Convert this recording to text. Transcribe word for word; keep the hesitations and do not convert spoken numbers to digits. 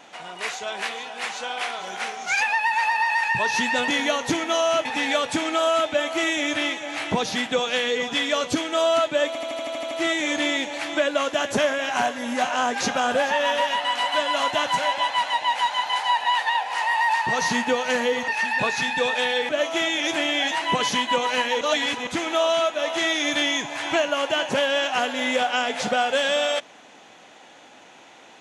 پاشیدن دیاتونو دیاتونو بگیری پاشید و عیدیاتونو بگیری ولادت علی اکبره ولادت پاشید و عید پاشید و عید بگیری پاشید و عیدیتونو بگیری ولادت علی اکبره